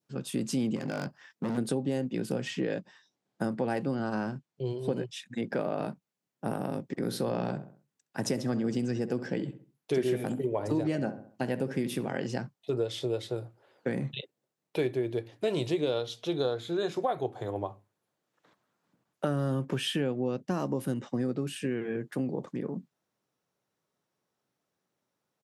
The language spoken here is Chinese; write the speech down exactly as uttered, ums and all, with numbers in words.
说去近一点的伦敦周边，比如说是嗯、呃、布莱顿啊，嗯，或者是那个呃比如说啊剑桥、牛津这些都可以。对对对，就是反正周边的大家都可以去玩一下。是的，是的，是的。对对对对，那你这个这个是认识外国朋友吗？嗯、呃，不是，我大部分朋友都是中国朋友。